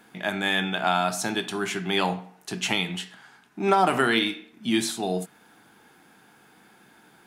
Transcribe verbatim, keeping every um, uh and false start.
and then uh, send it to Richard Mille to change. Not a very useful